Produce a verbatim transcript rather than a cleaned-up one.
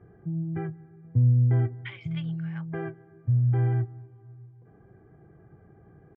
갈색인가요?